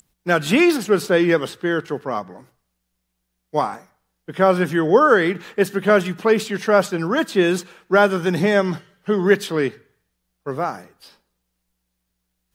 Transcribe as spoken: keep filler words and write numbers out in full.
Now, Jesus would say you have a spiritual problem. Why? Because if you're worried, it's because you place your trust in riches rather than him who richly provides.